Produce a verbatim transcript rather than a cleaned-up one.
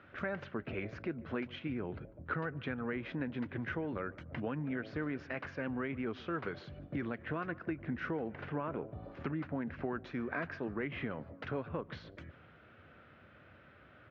Transfer case, skid plate shield, current generation engine controller, one year Sirius X M radio service, electronically controlled throttle, three point four two axle ratio, tow hooks.